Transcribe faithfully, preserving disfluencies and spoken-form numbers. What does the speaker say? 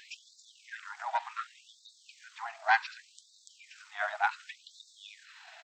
Your weapon is joining ranches in the area of Aspen.